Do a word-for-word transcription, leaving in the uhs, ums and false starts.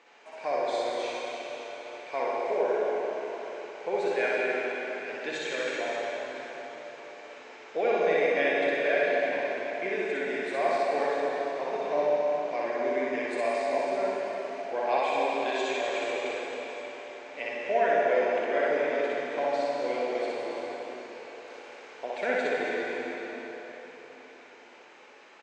power switch, power cord, hose adapter, and discharge valve. Oil may be added to the vacuum pump either through the exhaust port of the pump by removing the exhaust muffler or optional discharge filter, and pouring oil directly into the pump's oil reservoir. Alternatively,